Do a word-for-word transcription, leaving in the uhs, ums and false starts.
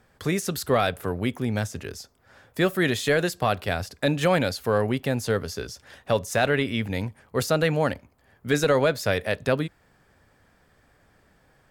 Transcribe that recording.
Please subscribe for weekly messages. Feel free to share this podcast and join us for our weekend services, held Saturday evening or Sunday morning. Visit our website at w